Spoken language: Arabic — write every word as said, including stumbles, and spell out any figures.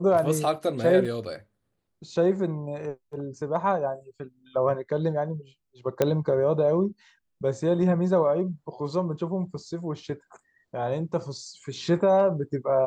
يعني فسحه اكتر ما هي شايف رياضه يعني. شايف ان السباحه يعني في ال- لو هنتكلم يعني مش مش بتكلم كرياضه قوي، بس هي ليها ميزه وعيب، خصوصا بنشوفهم في الصيف والشتاء. يعني انت في الص- في الشتاء بتبقى